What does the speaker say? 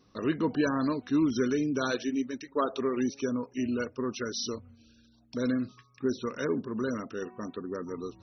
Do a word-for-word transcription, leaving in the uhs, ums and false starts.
Rigopiano, chiuse le indagini, ventiquattro rischiano il processo. Bene, questo è un problema per quanto riguarda lo